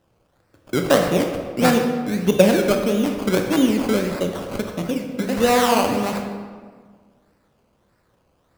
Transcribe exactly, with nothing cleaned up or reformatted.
Men det enda det är ju det är ju så det är ja,